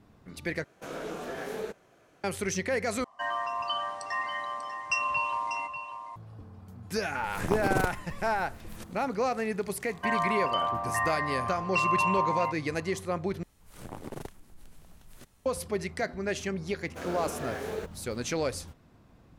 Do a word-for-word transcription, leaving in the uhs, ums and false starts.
Теперь как... с ручника и газу... Да, да, ха-ха. Нам главное не допускать перегрева. Это здание, там может быть много воды. Я надеюсь, что там будет... Господи, как мы начнем ехать классно. Все, началось.